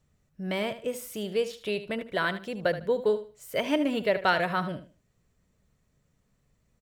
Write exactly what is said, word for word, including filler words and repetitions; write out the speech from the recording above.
मैं इस sewage treatment plant की बदबू को सहन नहीं कर पा रहा हूँ।